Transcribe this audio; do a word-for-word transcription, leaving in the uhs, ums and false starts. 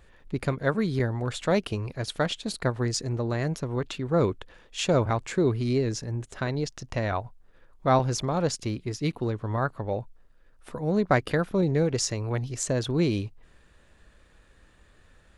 become every year more striking as fresh discoveries in the lands of which he wrote show how true he is in the tiniest detail, while his modesty is equally remarkable, for only by carefully noticing when he says we,